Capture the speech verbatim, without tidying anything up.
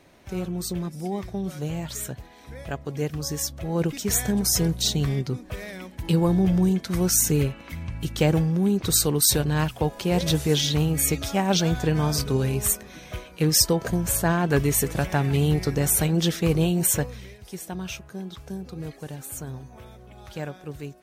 termos uma boa conversa, para podermos expor o que estamos sentindo. Eu amo muito você e quero muito solucionar qualquer divergência que haja entre nós dois. Eu estou cansada desse tratamento, dessa indiferença que está machucando tanto meu coração. Quero aproveitar